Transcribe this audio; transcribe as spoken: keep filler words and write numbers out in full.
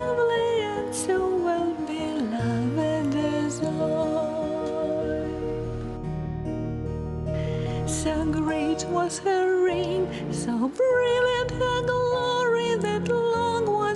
Lovely and so well beloved as I. So great was her reign, so brilliant her glory, that long was